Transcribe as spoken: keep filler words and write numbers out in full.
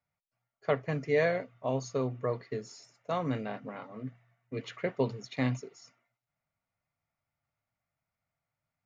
Carpentier also broke his thumb in that round, which crippled his chances.